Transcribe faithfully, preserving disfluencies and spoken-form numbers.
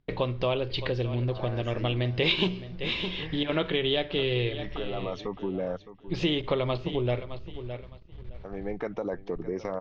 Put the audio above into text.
con todas las chicas del mundo cuando normalmente y uno creería que Con la más popular. sí, con la más popular. A mí me encanta el actor de esa